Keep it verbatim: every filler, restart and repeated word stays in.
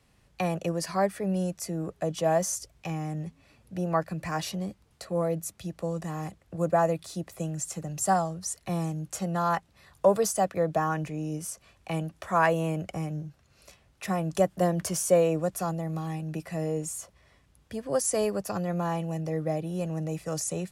And it was hard for me to adjust and be more compassionate towards people that would rather keep things to themselves, and to not overstep your boundaries and pry in and try and get them to say what's on their mind, because people will say what's on their mind when they're ready and when they feel safe